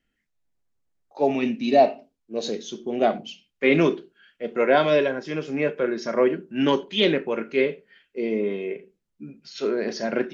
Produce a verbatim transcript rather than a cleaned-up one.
como entidad, no sé, supongamos, P N U D, el Programa de las Naciones Unidas para el Desarrollo, no tiene por qué eh, so, o sea,